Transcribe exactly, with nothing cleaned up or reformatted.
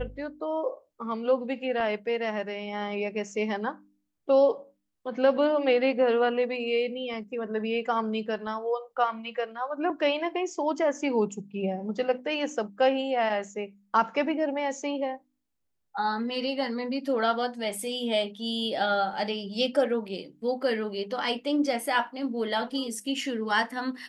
करती हूँ तो हम लोग भी किराए पे रह रहे हैं या कैसे, है ना। तो मतलब मेरे घर वाले भी ये नहीं है कि मतलब ये काम नहीं करना वो काम नहीं करना, मतलब कहीं ना कहीं सोच ऐसी हो चुकी है, मुझे लगता है ये सबका ही है ऐसे। आपके भी घर में ऐसे ही है? आ, मेरे घर में भी थोड़ा बहुत वैसे ही है कि आ, अरे ये करोगे वो करोगे। तो आई थिंक जैसे आपने बोला कि इसकी शुरुआत हम